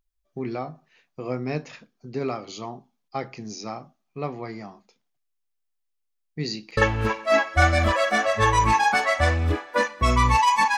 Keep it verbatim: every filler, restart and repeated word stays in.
Oula, remettre de l'argent à Kenza, la voyante. Musique.